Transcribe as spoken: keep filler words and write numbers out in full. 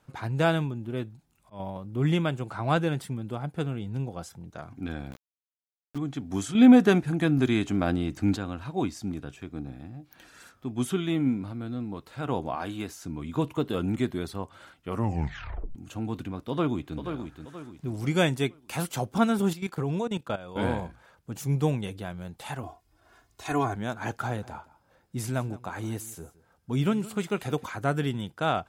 반대하는 분들의 어, 논리만 좀 강화되는 측면도 한편으로 있는 것 같습니다. 네. 그리고 이제 무슬림에 대한 편견들이 좀 많이 등장을 하고 있습니다. 최근에 또 무슬림 하면은 뭐 테러, 뭐 아이에스, 뭐 이것과 또 연계돼서 여러 정보들이 막 떠돌고 있던데. 떠돌고 있던. 떠돌고 있던. 우리가 이제 계속 접하는 소식이 그런 거니까요. 네. 뭐 중동 얘기하면 테러, 테러하면 알카에다, 이슬람국가 아이에스, 뭐 이런 소식을 계속 받아들이니까